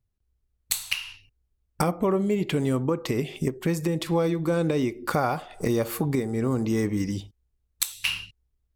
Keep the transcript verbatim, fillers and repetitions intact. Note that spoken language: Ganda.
Apollo Milton Obote ye Pulezidenti wa Uganda yekka eyafuga emirundi ebiri.